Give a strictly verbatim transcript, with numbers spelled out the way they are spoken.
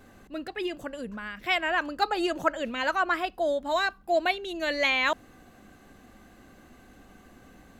มึงก็ไปยืมคนอื่นมาแค่นั้นแหละมึงก็ไปยืมคนอื่นมาแล้วก็มาให้กูเพราะว่ากูไม่มีเงินแล้ว